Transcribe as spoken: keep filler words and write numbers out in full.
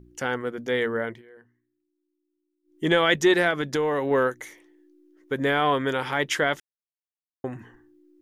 time of the day around here. You know, I did have a door at work, but now I'm in a high traffic home.